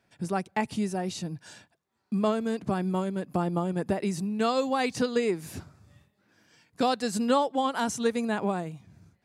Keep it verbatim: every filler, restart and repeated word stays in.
It was like accusation, moment by moment by moment. That is no way to live. God does not want us living that way.